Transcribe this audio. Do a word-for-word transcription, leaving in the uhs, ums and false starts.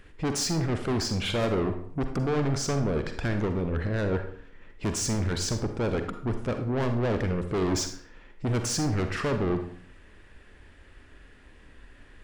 He had seen her face in shadow, with the morning sunlight tangled in her hair. He had seen her sympathetic, with that warm light in her face. He had seen her troubled,